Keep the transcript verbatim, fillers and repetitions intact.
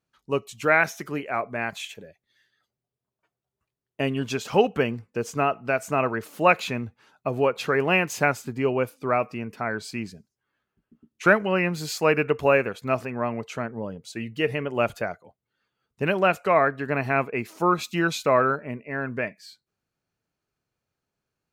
looked drastically outmatched today. And you're just hoping that's not that's not a reflection of what Trey Lance has to deal with throughout the entire season. Trent Williams is slated to play. There's nothing wrong with Trent Williams. So you get him at left tackle. Then at left guard, you're going to have a first-year starter in Aaron Banks.